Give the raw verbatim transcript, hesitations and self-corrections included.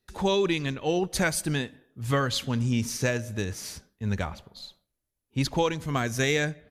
quoting an Old Testament verse when he says this in the Gospels. He's quoting from Isaiah